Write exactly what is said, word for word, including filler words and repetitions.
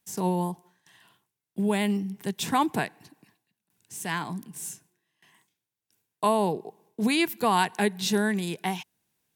soul when the trumpet sounds. Oh, we've got a journey ahead.